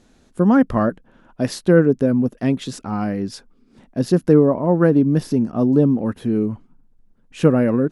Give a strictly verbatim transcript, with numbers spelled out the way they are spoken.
For my part, I stared at them with anxious eyes, as if they were already missing a limb or two. Should I alert